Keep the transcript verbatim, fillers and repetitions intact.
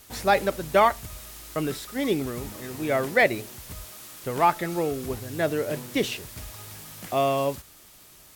Let's lighten up the dark from the screening room, and we are ready to rock and roll with another edition of